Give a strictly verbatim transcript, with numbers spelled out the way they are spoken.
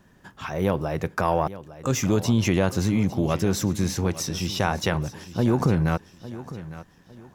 还要来得高啊，而许多经济学家则是预估啊，这个数字是会持续下降的。那有可能呢？那有可能呢？